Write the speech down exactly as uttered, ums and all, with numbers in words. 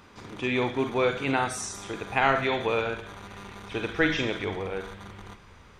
Do your good work in us through the power of your word, through the preaching of your word.